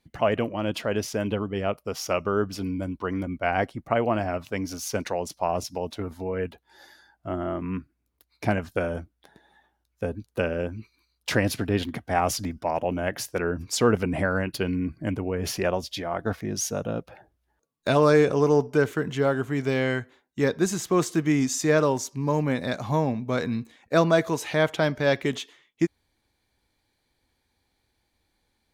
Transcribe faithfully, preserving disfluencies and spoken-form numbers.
probably don't want to try to send everybody out to the suburbs and then bring them back. You probably want to have things as central as possible to avoid um, kind of the the the transportation capacity bottlenecks that are sort of inherent in in the way Seattle's geography is set up. L A, a little different geography there. Yeah, this is supposed to be Seattle's moment at home, but in Al Michaels' halftime package,